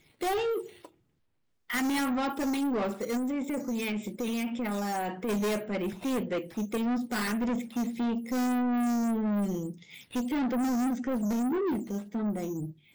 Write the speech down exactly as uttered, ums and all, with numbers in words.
Tem... A minha avó também gosta. Eu não sei se você conhece, tem aquela T V Aparecida que tem uns padres que ficam... que cantam umas músicas bem bonitas também.